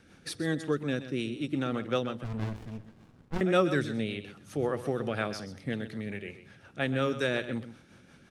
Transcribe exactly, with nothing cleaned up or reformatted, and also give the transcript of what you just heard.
experience working at the Economic Development Foundation, I know there's a need for affordable housing here in the community. I know that